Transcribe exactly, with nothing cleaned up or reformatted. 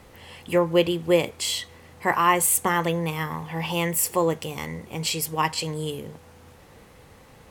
Your witty witch, her eyes smiling now, her hands full again, and she's watching you.